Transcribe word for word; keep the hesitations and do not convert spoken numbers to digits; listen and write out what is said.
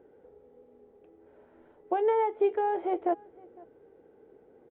Pues nada, chicos, esto